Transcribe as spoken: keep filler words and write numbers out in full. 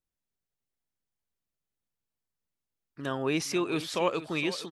Não, esse eu, eu só eu conheço